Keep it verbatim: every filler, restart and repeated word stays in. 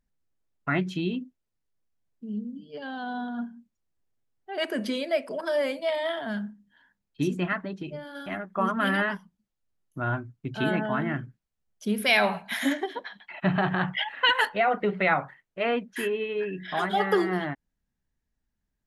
Khoái chí. Chí, uh, cái từ chí này cũng hơi ấy nha. Chí ch đấy chị. Uh, có mà. Vâng, từ chí uh, này có nha. Chí phèo. Eo từ phèo. Ê chị, có nha. Từ